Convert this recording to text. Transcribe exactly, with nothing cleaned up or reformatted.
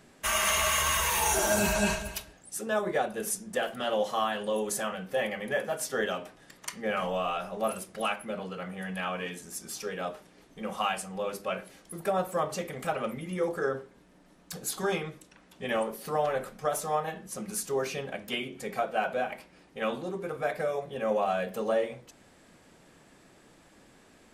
So now we got this death metal high-low sounding thing. I mean, that, that's straight up, you know, uh, a lot of this black metal that I'm hearing nowadays is, is straight up, you know, highs and lows. But we've gone from taking kind of a mediocre scream, you know, throwing a compressor on it, some distortion, a gate to cut that back. You know, a little bit of echo, you know, uh, delay.